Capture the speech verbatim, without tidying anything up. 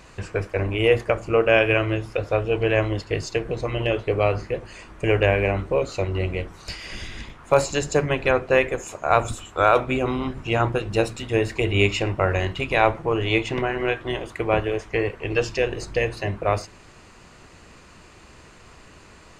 Discuss करेंगे। ये इसका फ्लो डायग्राम है। सबसे पहले हम इसके स्टेप को समझ लें, उसके बाद इसके फ्लो डायग्राम को समझेंगे। फर्स्ट स्टेप में क्या होता है कि आप अभी हम यहाँ पर जस्ट जो है इसके रिएक्शन पढ़ रहे हैं, ठीक है। आपको रिएक्शन माइंड में रखने हैं। उसके बाद जो इसके इंडस्ट्रियल स्टेप्स हैं, प्रोसेस